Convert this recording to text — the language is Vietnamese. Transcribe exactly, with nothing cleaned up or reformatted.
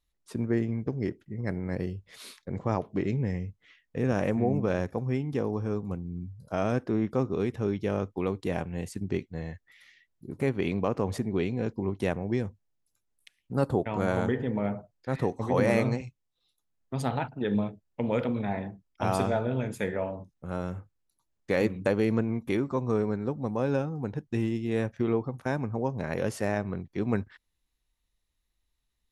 sinh viên tốt nghiệp cái ngành này, ngành khoa học biển này. Ý là em muốn Ừ. về cống hiến cho quê hương mình. Ở tôi có gửi thư cho Cù Lao Chàm nè, xin việc nè, cái viện bảo tồn sinh quyển ở Cù Lao Chàm, không biết không? Nó thuộc Không, không à, biết nhưng mà nó thuộc không biết Hội nhưng mà An nó ấy. nó xa lắc vậy mà ông ở trong này, ông sinh ra Ờ, lớn lên Sài Gòn. ờ, kệ, Ừ. tại vì mình kiểu con người mình lúc mà mới lớn mình thích đi à, phiêu lưu khám phá, mình không có ngại ở xa, mình kiểu mình